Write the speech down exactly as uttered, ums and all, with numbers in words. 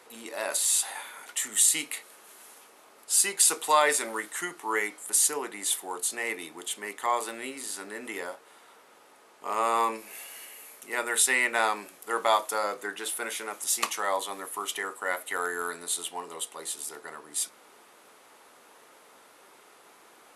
E S to seek seek supplies and recuperate facilities for its navy, which may cause unease in India. Um, yeah, they're saying um, they're about uh, they're just finishing up the sea trials on their first aircraft carrier, and this is one of those places they're going to resupply.